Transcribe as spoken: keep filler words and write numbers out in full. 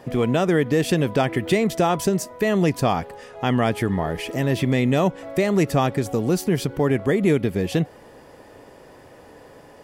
To another edition of Doctor James Dobson's Family Talk. I'm Roger Marsh, and as you may know, Family Talk is the listener-supported radio division